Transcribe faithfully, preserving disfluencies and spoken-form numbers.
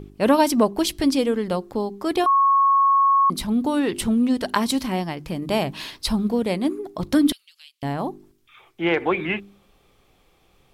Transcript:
여러 가지 먹고 싶은 재료를 넣고 끓여 전골 종류도 아주 다양할 텐데 전골에는 어떤 종류가 있나요? 예, 뭐 일